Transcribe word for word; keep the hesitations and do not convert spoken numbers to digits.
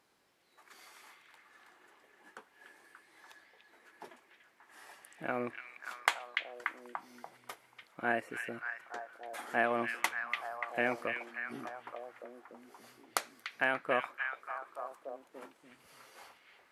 Alors. Ouais, c'est ça. Allez, relance. Allez, encore. Allez, encore.